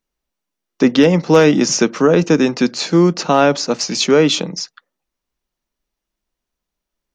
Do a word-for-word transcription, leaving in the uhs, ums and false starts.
The gameplay is separated into two types of situations.